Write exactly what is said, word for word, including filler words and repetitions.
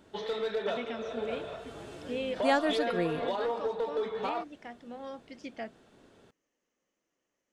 avec un fouet. Et the others agree. Délicatement, petit à petit.